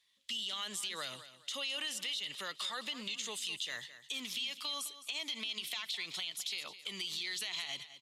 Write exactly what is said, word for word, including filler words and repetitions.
Beyond Zero, Toyota's vision for a carbon-neutral future, in vehicles and in manufacturing plants too, in the years ahead.